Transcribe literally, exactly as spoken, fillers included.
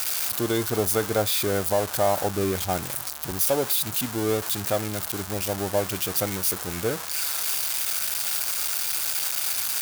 w których rozegra się walka o dojechanie. Pozostałe odcinki były odcinkami, na których można było walczyć o cenne sekundy.